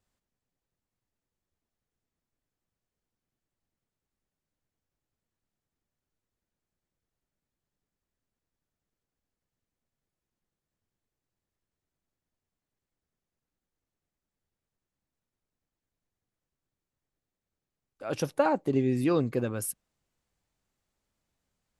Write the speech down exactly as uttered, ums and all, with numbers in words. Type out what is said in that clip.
شفتها على التلفزيون كده بس.